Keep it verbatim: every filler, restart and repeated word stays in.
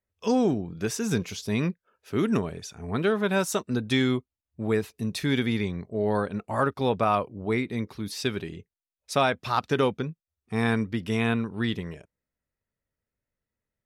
Oh, this is interesting. Food noise. I wonder if it has something to do with intuitive eating or an article about weight inclusivity. So I popped it open and began reading it.